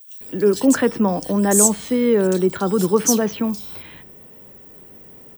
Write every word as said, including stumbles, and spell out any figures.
Le concrètement, on a lancé, heu, les travaux de refondation